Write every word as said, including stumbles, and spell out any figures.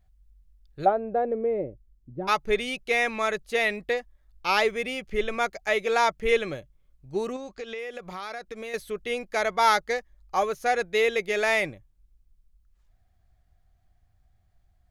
लन्दनमे, जाफरीकेँ merchant Ivory फिल्मक अगिला film 'गुरू'क लेल भारतमे शूटिंग करबाक अवसर देल गेलनि।